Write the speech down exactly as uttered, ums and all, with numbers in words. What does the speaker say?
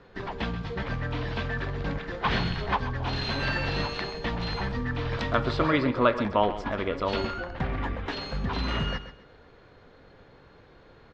And for some reason collecting bolts never gets old.